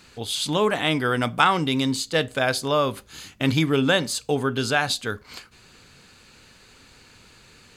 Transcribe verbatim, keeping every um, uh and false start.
slow to anger and abounding in steadfast love, and he relents over disaster.